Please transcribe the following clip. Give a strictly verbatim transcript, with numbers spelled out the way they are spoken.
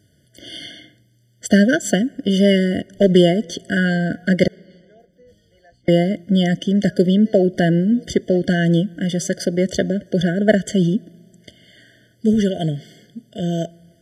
Stává se, že oběť a agresor je nějakým takovým poutem připoutáni a že se k sobě třeba pořád vracejí? Bohužel ano.